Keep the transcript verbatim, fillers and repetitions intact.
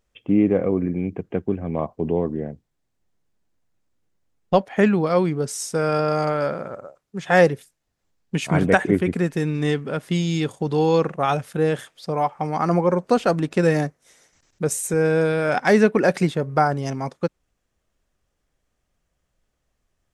كتيرة أوي لأن أنت بتاكلها مع خضار يعني. طب حلو قوي، بس آه، مش عارف، مش عندك مرتاح إيه في لفكرة ان يبقى في خضار على فراخ بصراحة. ما انا ما جربتهاش قبل كده يعني، بس آه، عايز اكل اكل يشبعني يعني، ما اعتقد.